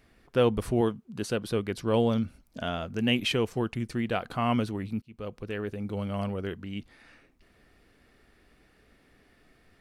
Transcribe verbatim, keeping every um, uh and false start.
Though before this episode gets rolling, uh, the nate show four two three dot com is where you can keep up with everything going on, whether it be